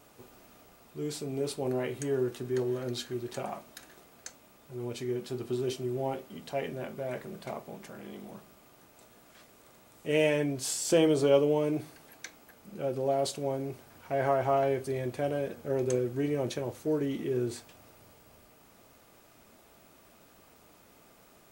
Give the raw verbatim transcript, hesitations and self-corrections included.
loosen this one right here to be able to unscrew the top. And then once you get it to the position you want, you tighten that back and the top won't turn anymore. And same as the other one, uh, the last one, high, high, high, if the antenna, or the reading on channel forty is